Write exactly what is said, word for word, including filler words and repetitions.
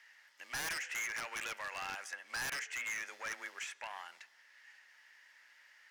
It matters to you how we live our lives, and it matters to you the way we respond.